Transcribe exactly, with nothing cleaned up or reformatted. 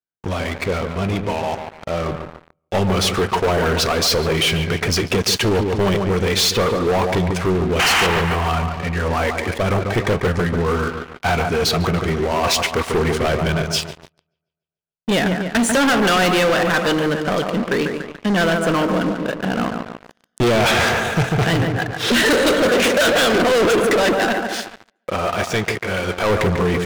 like uh, Moneyball uh, almost requires isolation, because it gets to a point where they start walking through what's going on, and you're like, if I don't pick up every word out of this, I'm going to be lost for forty-five minutes. Yeah, yeah, I still have no idea what happened in the Pelican Brief. I know that's an old one, but I don't. Yeah. I know that. I don't know what's going on. Uh, I think uh, the Pelican Brief